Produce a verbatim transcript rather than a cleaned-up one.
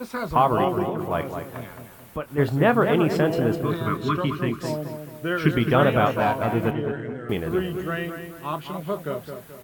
poverty of life. But there's never any sense in this book about what he thinks should be done about that other than, I mean, three drain optional hookups.